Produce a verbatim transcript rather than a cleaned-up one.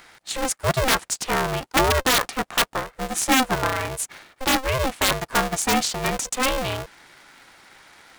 She was good enough to tell me all about her papa and the silver mines, and I really found the conversation entertaining.